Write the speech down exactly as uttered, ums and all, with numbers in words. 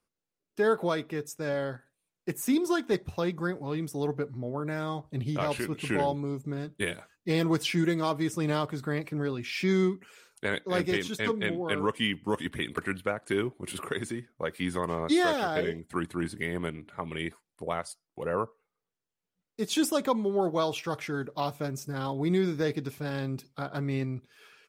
Derek White gets there. It seems like they play Grant Williams a little bit more now, and he uh, helps shoot, with the shooting. ball movement. Yeah. And with shooting, obviously, now, because Grant can really shoot. And, like, and it's Peyton, just and, a more... And, and rookie rookie Peyton Pritchard's back, too, which is crazy. Like, he's on a yeah. stretch of hitting three threes a game, and how many the last whatever? It's just like a more well-structured offense now. We knew that they could defend. I, I mean,